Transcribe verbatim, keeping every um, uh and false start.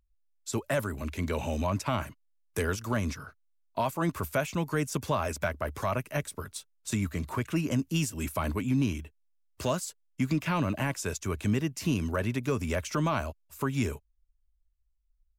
so everyone can go home on time. There's Grainger, offering professional-grade supplies backed by product experts so you can quickly and easily find what you need. Plus, you can count on access to a committed team ready to go the extra mile for you.